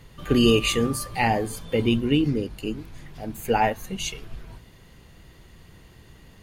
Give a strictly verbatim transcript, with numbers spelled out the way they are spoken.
creations as pedigree making and fly fishing.